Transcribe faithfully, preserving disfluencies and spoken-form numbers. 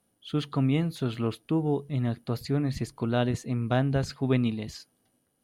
Sus comienzos los tuvo en actuaciones escolares en bandas juveniles.